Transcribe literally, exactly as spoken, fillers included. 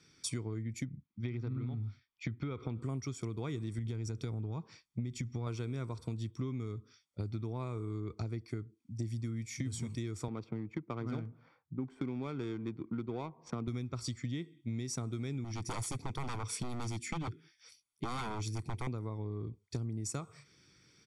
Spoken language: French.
sur YouTube véritablement. Mmh. Tu peux apprendre plein de choses sur le droit, il y a des vulgarisateurs en droit, mais tu pourras jamais avoir ton diplôme euh, de droit euh, avec euh, des vidéos YouTube ou des euh, formations YouTube, par exemple. Ouais. Donc, selon moi, le, le, le droit, c'est un domaine particulier, mais c'est un domaine où j'étais assez content d'avoir fini mes études et euh, j'étais content d'avoir euh, terminé ça.